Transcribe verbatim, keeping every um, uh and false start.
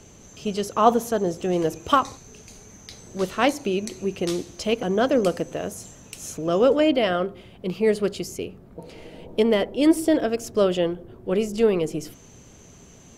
He just all of a sudden is doing this pop. With high speed, we can take another look at this, slow it way down, and here's what you see. In that instant of explosion, what he's doing is he's